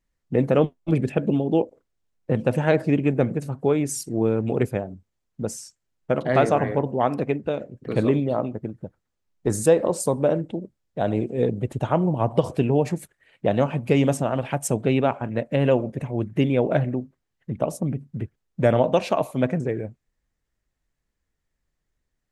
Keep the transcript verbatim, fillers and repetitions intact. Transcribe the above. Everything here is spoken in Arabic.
لان انت لو مش بتحب الموضوع، انت في حاجات كتير جدا بتدفع كويس ومقرفه يعني. بس فانا كنت عايز ايوه، اعرف ايوه، برضو عندك انت، تكلمني بالظبط. عندك انت ازاي اصلا بقى انتوا يعني آه، بتتعاملوا مع الضغط اللي هو شوف. يعني واحد جاي مثلا عامل حادثه وجاي بقى على النقاله وبتاع والدنيا واهله، انت اصلا بت... بت... ده انا ما اقدرش اقف في مكان زي ده.